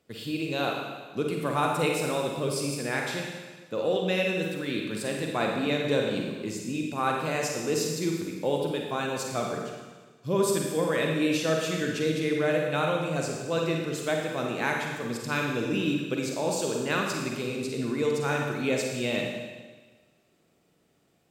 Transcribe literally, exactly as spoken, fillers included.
Heating up. Looking for hot takes on all the postseason action? The Old Man and the Three, presented by B M W, is the podcast to listen to for the ultimate finals coverage. Host and former N B A sharpshooter J J Redick not only has a plugged-in perspective on the action from his time in the league, but he's also announcing the games in real time for E S P N.